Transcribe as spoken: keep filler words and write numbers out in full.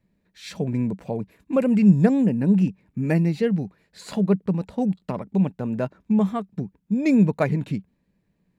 ꯁꯥꯎꯅꯤꯡꯕ ꯐꯥꯎꯏ ꯃꯔꯝꯗꯤ ꯅꯪꯅ ꯅꯪꯒꯤ ꯃꯦꯅꯦꯖꯔꯕꯨ ꯁꯧꯒꯠꯄ ꯃꯊꯧ ꯇꯥꯔꯛꯄ ꯃꯇꯝꯗ ꯃꯍꯥꯛꯄꯨ ꯅꯤꯡꯕ ꯀꯥꯏꯍꯟꯈꯤ꯫